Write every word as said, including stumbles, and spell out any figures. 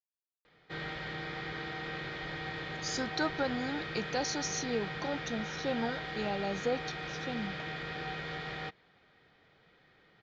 Ce toponyme est associé au canton Frémont et à la zec Frémont.